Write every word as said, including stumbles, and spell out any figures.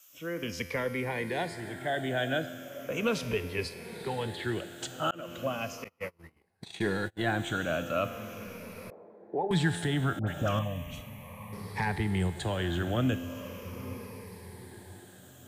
Through. There's a car behind us. There's a car behind us. They must have been just going through a ton of plastic every year. Sure. Yeah, I'm sure it adds up. What was your favorite McDonald's Happy Meal toy? Is there one that